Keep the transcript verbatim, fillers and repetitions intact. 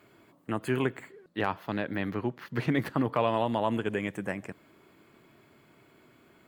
Natuurlijk, ja, vanuit mijn beroep begin ik dan ook allemaal andere dingen te denken.